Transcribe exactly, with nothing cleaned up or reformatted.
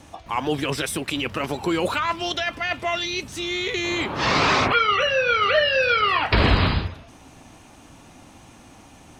A mówią, że suki nie prowokują H W D P policji!